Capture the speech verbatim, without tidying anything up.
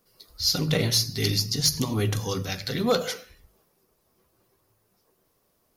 Sometimes there is just no way to hold back the river.